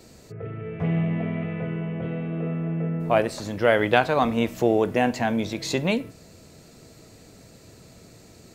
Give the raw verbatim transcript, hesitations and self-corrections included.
Hi, this is Andrea Ridato. I'm here for Downtown Music Sydney.